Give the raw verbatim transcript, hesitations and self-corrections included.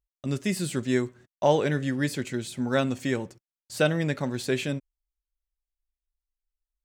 On the thesis review, I'll interview researchers from around the field, centering the conversation